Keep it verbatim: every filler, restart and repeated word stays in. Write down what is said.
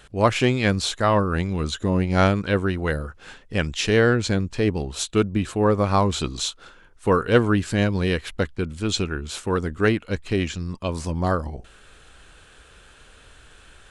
Washing and scouring was going on everywhere, and chairs and tables stood before the houses, for every family expected visitors for the great occasion of the morrow.